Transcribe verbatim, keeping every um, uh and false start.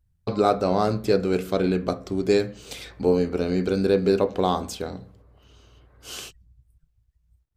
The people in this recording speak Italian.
là davanti a dover fare le battute, boh, mi, pre- mi prenderebbe troppo l'ansia.